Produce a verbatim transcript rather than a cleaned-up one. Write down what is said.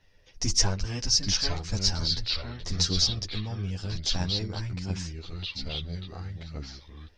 Die Zahnräder sind Die schräg verzahnt, denn so sind immer mehrere Zähne im Eingriff.